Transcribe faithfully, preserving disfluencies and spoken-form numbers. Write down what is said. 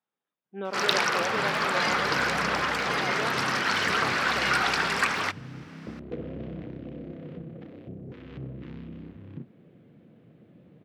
Norberak begiratu